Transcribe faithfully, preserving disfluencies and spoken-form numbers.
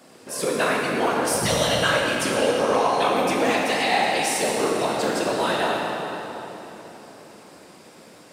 So ninety-one, we're still at a ninety-two overall. Now we do have to add a silver punter to the lineup.